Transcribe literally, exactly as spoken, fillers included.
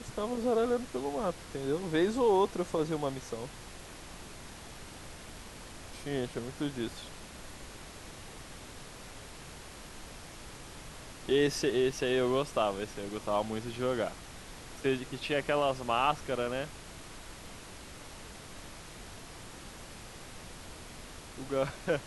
Estava zaralhando pelo mapa, entendeu? Vez ou outra eu fazia uma missão. Tinha, tinha muito disso. Esse, esse aí eu gostava, esse aí eu gostava muito de jogar. Seja que tinha aquelas máscaras, né? O ga...